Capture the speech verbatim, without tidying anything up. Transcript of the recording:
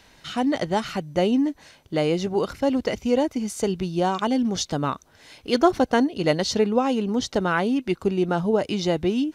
ذا حدين لا يجب إغفال تأثيراته السلبية على المجتمع، إضافة إلى نشر الوعي المجتمعي بكل ما هو إيجابي